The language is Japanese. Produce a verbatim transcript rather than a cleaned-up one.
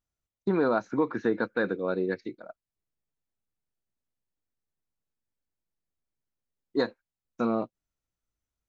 キムはすごく生活態度が悪いらしいから。いや、その、